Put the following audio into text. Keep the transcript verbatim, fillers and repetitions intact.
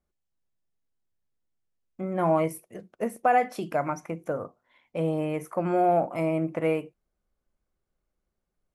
No, es, es para chica más que todo. Eh, es como entre